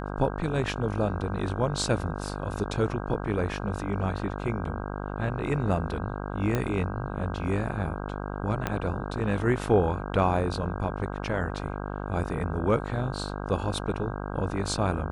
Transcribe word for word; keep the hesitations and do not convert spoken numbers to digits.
The population of London is one-seventh of the total population of the United Kingdom, and in London, year in and year out, one adult in every four dies on public charity, either in the workhouse, the hospital, or the asylum.